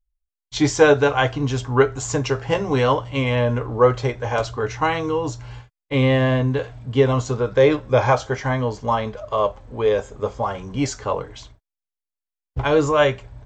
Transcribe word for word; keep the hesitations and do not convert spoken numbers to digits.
She said that I can just rip the center pinwheel and rotate the half square triangles and get them so that they the half square triangles lined up with the flying geese colors. I was like,